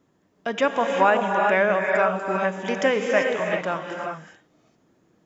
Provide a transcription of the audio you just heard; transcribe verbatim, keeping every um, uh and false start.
A drop of wine in the barrel of gunk will have little effect on the gunk.